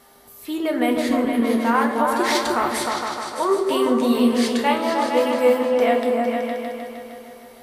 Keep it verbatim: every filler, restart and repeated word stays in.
Viele Menschen geraten auf die Straße, um gegen die strengen Regeln der Regierung